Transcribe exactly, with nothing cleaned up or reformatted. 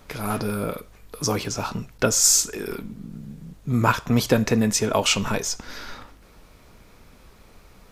Gerade solche Sachen. Das äh, macht mich dann tendenziell auch schon heiß.